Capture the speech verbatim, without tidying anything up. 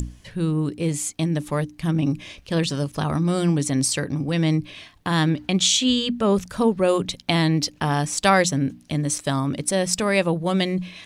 who is in the forthcoming Killers of the Flower Moon, was in Certain Women. Um, and she both co-wrote and uh, stars in, in this film. It's a story of a woman